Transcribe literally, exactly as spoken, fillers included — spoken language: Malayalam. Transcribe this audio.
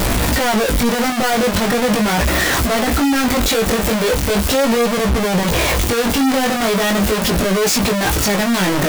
കാവ് തിരുവമ്പാടി ഭഗവതിമാർ വടക്കുംനാഥ ക്ഷേത്രത്തിന്റെ തെക്കേ ഗോപുരത്തിലൂടെ തേക്കിൻകാട് മൈതാനത്തേക്ക് പ്രവേശിക്കുന്ന ചടങ്ങാണിത്.